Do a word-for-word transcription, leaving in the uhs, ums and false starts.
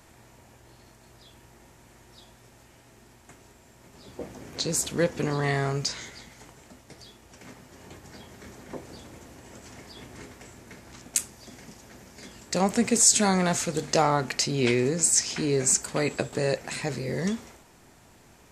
Just ripping around. Don't think it's strong enough for the dog to use. He is quite a bit heavier.